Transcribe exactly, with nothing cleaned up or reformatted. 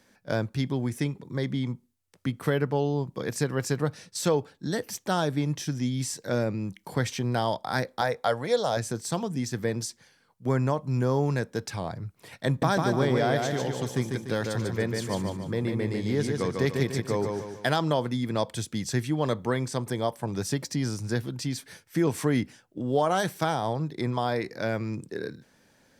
um, people we think maybe be credible, et cetera, et cetera. So let's dive into these um, questions now. I, I, I realized that some of these events were not known at the time. And by, and by the, way, the way, I actually, I actually also think, think that there are some events from, from many, many, many years, years ago, decades, decades ago, ago, and I'm not even up to speed. So if you want to bring something up from the sixties and seventies, feel free. What I found in my um,